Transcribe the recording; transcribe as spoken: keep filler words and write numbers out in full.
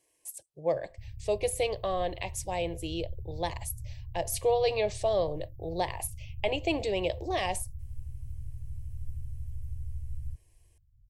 work, focusing on X, Y, and Z less, uh, scrolling your phone less, anything doing it less